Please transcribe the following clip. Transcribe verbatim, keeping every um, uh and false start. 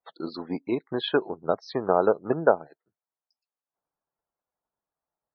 sowie ethnische und nationale Minderheiten.